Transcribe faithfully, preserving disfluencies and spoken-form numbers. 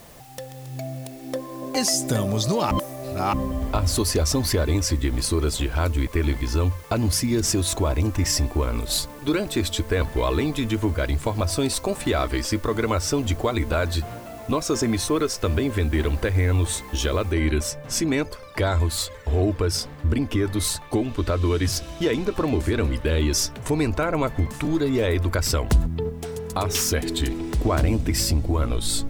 Estamos no ar. A Associação Cearense de Emissoras de Rádio e Televisão anuncia seus quarenta e cinco anos. Durante este tempo, além de divulgar informações confiáveis e programação de qualidade, nossas emissoras também venderam terrenos, geladeiras, cimento, carros, roupas, brinquedos, computadores e ainda promoveram ideias, fomentaram a cultura e a educação. Acerte, quarenta e cinco anos.